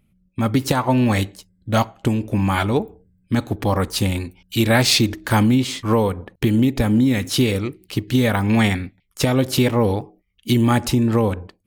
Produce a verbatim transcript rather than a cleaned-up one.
ma bicako ng'wec dok tung kumalo me kuporo ceng i Rashid Kamish Road pi mita mia acel ki pyera ang'wen calo cito i Martin Road.